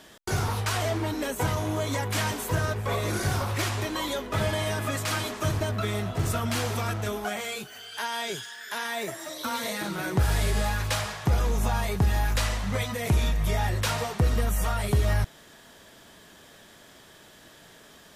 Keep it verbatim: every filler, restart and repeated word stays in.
I am in the zone where you can't stop it. Hitting in your body, I feel strength for the bin. So move out the way. I, I, I am a rider, provider. Bring the heat, girl, I will bring the fire.